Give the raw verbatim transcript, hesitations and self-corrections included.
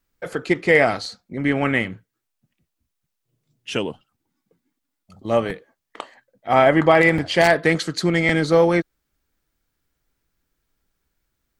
for Kid Chaos? Give me one name. Chilla. Love it. Uh, everybody in the chat, thanks for tuning in as always.